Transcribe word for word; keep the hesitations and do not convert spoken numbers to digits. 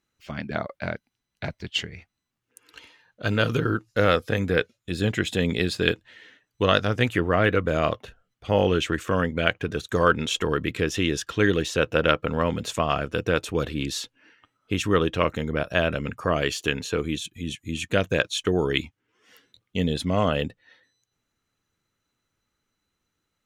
find out at, at the tree. Another uh, thing that is interesting is that, well, I, I think you're right about Paul is referring back to this garden story, because he has clearly set that up in Romans five, that that's what he's he's really talking about, Adam and Christ. And so he's he's he's got that story in his mind.